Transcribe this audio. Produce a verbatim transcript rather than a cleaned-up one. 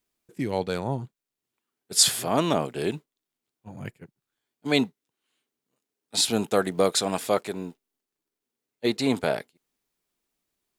with you all day long. It's fun though, dude. I don't like it. I mean, I spend thirty bucks on a fucking eighteen pack.